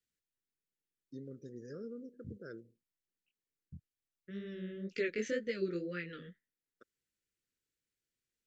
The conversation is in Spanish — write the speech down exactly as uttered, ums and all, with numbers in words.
¿Y Montevideo de dónde es capital? Mm, creo que ese es de Uruguay, ¿no?